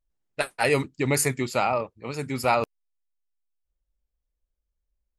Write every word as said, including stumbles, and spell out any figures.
Ah, yo, yo me sentí usado, yo me sentí usado.